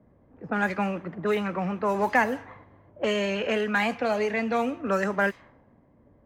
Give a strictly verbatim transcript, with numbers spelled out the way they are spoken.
que son las que constituyen el conjunto vocal. Eh, el maestro David Rendón, lo dejo para el